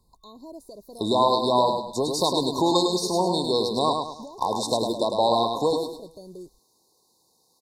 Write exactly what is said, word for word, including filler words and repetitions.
Y'all, y'all drink something to Kool-Aid this morning? He goes, no, I just got to get that ball out quick.